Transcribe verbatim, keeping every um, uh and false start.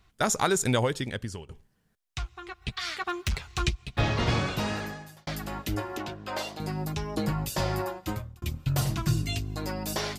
Das alles in der heutigen Episode.